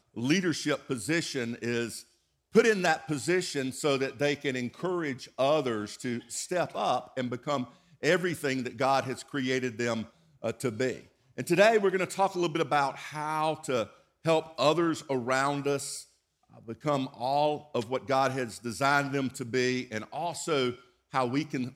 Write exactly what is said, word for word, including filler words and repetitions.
leadership position is put in that position so that they can encourage others to step up and become everything that God has created them uh, to be. And today we're going to talk a little bit about how to help others around us uh, become all of what God has designed them to be, and also how we can